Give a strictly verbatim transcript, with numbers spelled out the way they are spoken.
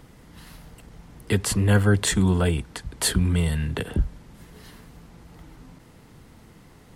It's never too late to mend.